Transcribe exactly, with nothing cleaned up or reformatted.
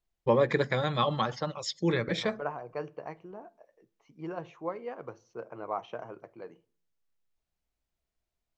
وبقى كده كمان معاهم مع لسان عصفور يا انا باشا. امبارح اكلت اكله تقيله شويه، بس انا بعشقها الاكله دي.